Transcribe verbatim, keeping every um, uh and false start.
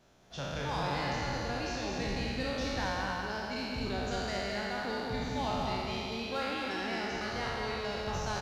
Cioè, no, è bravissimo perché in velocità addirittura Zambelli è andato più forte di Higuain e ha sbagliato il passaggio.